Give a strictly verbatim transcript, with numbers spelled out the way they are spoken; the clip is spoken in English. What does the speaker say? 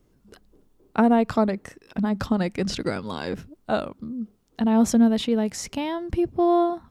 an iconic an iconic Instagram live. Um and I also know that she like scam people